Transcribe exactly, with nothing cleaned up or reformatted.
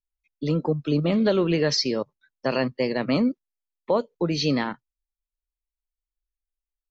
L'incompliment de l'obligació de reintegrament pot originar